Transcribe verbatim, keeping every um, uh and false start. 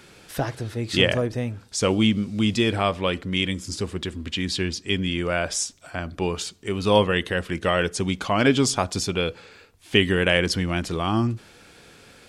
fact and fiction yeah. type thing. So we we did have like meetings and stuff with different producers in the U S, um, but it was all very carefully guarded. So we kind of just had to sort of figure it out as we went along.